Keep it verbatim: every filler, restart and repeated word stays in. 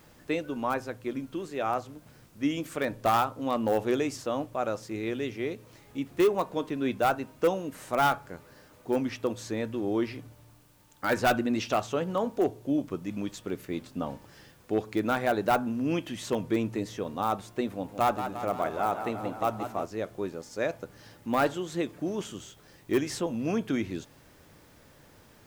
tendo mais aquele entusiasmo de enfrentar uma nova eleição para se reeleger e ter uma continuidade tão fraca como estão sendo hoje as administrações, não por culpa de muitos prefeitos, não. Porque, na realidade, muitos são bem intencionados, têm vontade de trabalhar, têm vontade de fazer a coisa certa, mas os recursos, eles são muito irrisórios.